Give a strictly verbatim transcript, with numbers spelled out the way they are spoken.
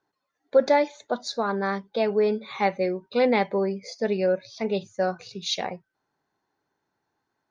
Bwdhaeth, Botswana, Gewyn, Heddiw, Glynebwy, Storïwr, Llangeitho, Lleisiau.